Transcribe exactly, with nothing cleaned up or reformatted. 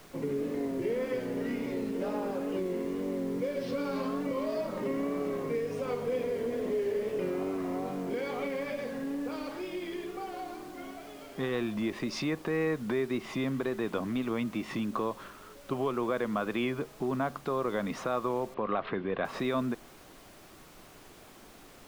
El diecisiete de diciembre de dos mil veinticinco tuvo lugar en Madrid un acto organizado por la Federación de